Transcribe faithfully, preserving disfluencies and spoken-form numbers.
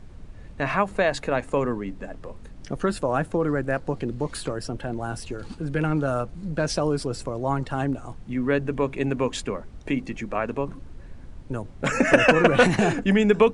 Now, how fast could I photo read that book? Well, first of all, I photo read that book in the bookstore sometime last year. It's been on the bestsellers list for a long time now. You read the book in the bookstore. Pete, did you buy the book? No. You mean the book